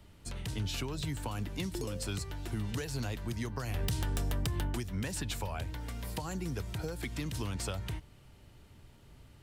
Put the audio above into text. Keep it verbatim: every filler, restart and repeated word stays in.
ensures you find influencers who resonate with your brand. With Messagefy, finding the perfect influencer